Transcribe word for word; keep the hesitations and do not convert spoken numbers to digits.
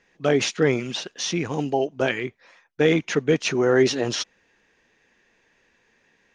Bay streams, see Humboldt Bay, Bay tributaries, and